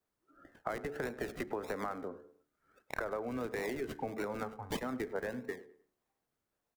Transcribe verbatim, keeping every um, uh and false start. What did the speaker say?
Hay diferentes tipos de mando. Cada uno de ellos cumple una función diferente.